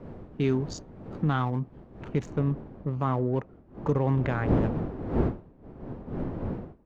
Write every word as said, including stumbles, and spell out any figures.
piws, pnawn, rhythm, fawr, grongaer.